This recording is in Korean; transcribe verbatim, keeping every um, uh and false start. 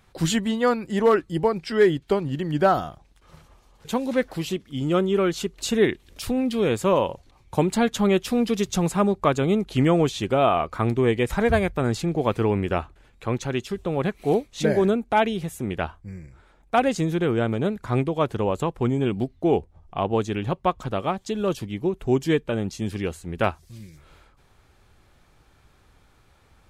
구십이 년 일월 이번 주에 있던 일입니다. 천구백구십이 년 일월 십칠일 충주에서 검찰청의 충주지청 사무과장인 김영호 씨가 강도에게 살해당했다는 신고가 들어옵니다. 경찰이 출동을 했고 신고는 네. 딸이 했습니다. 음. 딸의 진술에 의하면은 강도가 들어와서 본인을 묻고 아버지를 협박하다가 찔러 죽이고 도주했다는 진술이었습니다. 음.